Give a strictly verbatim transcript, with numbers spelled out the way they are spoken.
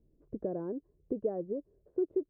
کران تِکیازِ سُہ چھُ